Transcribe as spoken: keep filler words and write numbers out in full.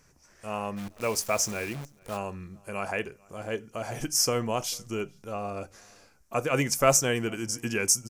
Um, that was fascinating, um, and I hate it. I hate I hate it so much that uh, I, th- I think it's fascinating that it's yeah it's